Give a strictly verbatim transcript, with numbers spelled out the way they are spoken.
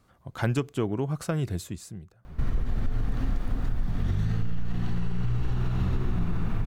간접적으로 확산이 될 수 있습니다.